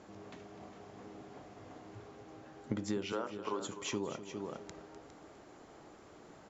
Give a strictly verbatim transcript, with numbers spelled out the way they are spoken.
где жар против пчела